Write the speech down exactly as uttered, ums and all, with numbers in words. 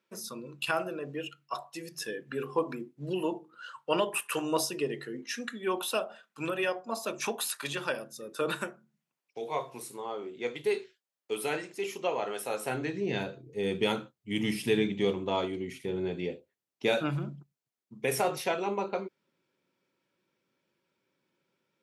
insanın kendine bir aktivite, bir hobi bulup ona tutunması gerekiyor. Çünkü yoksa bunları yapmazsak çok sıkıcı hayat zaten. Çok haklısın abi. Ya bir de özellikle şu da var. Mesela sen dedin ya e, ben yürüyüşlere gidiyorum, daha yürüyüşlerine diye. Ya hı hı. Mesela dışarıdan bakan